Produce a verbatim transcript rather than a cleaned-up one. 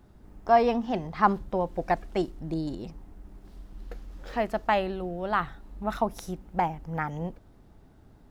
ก็ยังเห็นทำตัวปกติดีใครจะไปรู้ล่ะว่าเขาคิดแบบนั้น